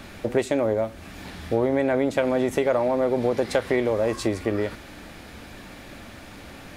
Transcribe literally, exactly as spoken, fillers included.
Operation होएगा, वो भी मैं नवीन शर्मा जी से कराऊंगा। मेरे को बहुत अच्छा फील हो रहा है इस चीज़ के लिए।